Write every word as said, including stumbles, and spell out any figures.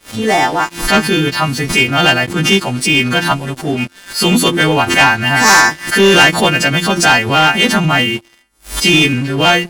ที่แล้วอะก็คือทำจริงๆเนาะหลายๆพื้นที่ของจีนก็ทำอุณหภูมิสูงสุดเป็นประวัติการนะฮะคือหลายคนอาจจะไม่เข้าใจว่าเอ๊ะทำไมจีนหรือว่า